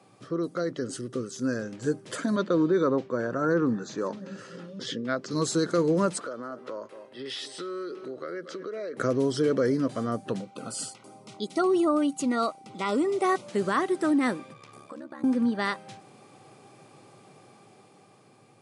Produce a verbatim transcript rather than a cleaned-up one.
フル回転するとですね、絶対また腕がどっかやられるんですよ。しがつの末かごがつかなと、実質ごかげつぐらい稼働すればいいのかなと思ってます。伊藤洋一のラウンドアップワールドナウ。この番組は